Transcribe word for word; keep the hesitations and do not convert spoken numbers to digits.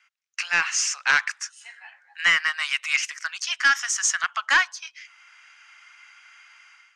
class act. Ναι, ναι, ναι, γιατί η αρχιτεκτονική κάθεσαι σε ένα παγκάκι